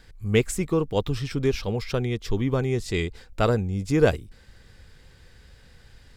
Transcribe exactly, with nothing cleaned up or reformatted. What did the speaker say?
মেক্সিকোর পথশিশুদের সমস্যা নিয়ে ছবি বানিয়েছে তারা নিজেরাই